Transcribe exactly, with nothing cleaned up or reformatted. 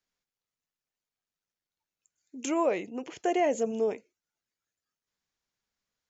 джой ну повторяй за мной